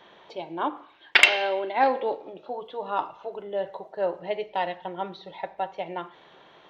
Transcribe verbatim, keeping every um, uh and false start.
تاعنا. آه ونعاودوا نفوتوها فوق الكوكاو بهذه الطريقه، نغمسوا الحبه تاعنا